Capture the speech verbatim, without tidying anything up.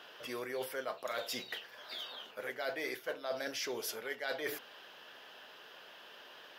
théorie, on fait la pratique. Regardez et faites la même chose. Regardez.